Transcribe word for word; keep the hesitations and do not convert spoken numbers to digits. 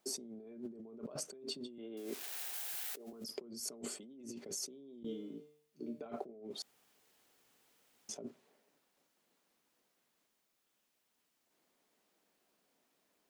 assim, né? Demanda bastante de ter uma disposição física, assim, e lidar com os... sabe?